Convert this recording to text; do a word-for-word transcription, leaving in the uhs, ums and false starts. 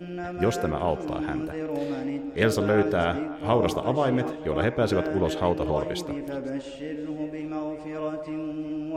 jos tämä auttaa häntä. Elsa löytää haudasta avaimet, joilla he pääsevät ulos hautatorvista.